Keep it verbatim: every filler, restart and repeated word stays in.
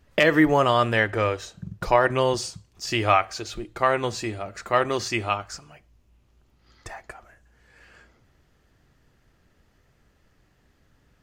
everyone on there goes, Cardinals, Seahawks this week. Cardinals, Seahawks. Cardinals, Seahawks. I'm like, dadgummit.